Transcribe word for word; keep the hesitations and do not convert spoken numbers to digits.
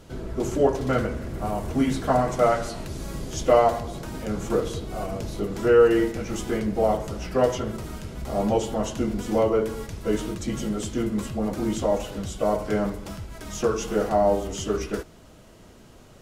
The Fourth Amendment, uh, police contacts, stops, and frisks. Uh, it's a very interesting block of instruction. Uh, most of my students love it, basically teaching the students when a police officer can stop them, search their house, or search their